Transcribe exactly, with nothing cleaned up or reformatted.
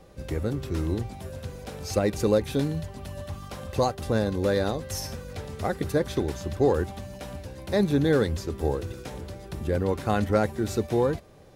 given to site selection, plot plan layouts, architectural support, engineering support, general contractor support,